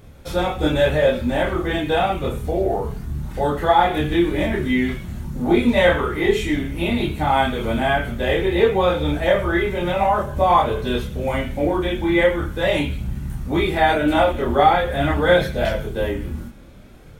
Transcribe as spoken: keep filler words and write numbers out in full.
Something that has never been done before, or tried to do interviews. We never issued any kind of an affidavit. It wasn't ever even in our thought at this point, or did we ever think we had enough to write an arrest affidavit.